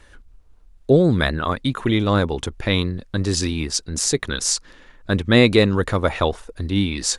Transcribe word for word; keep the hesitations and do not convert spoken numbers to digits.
All men are equally liable to pain and disease and sickness, and may again recover health and ease.